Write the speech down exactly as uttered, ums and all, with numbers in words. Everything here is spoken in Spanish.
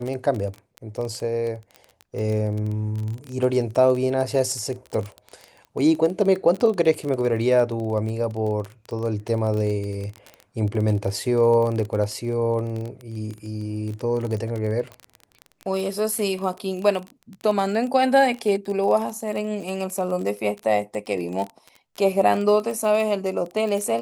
también cambia. Entonces, eh, ir orientado bien hacia ese sector. Oye, cuéntame, ¿cuánto crees que me cobraría tu amiga por todo el tema de implementación, decoración y, y todo lo que tenga que ver? Uy, eso sí, Joaquín. Bueno, tomando en cuenta de que tú lo vas a hacer en, en el salón de fiesta este que vimos, que es grandote, ¿sabes? El del hotel, es el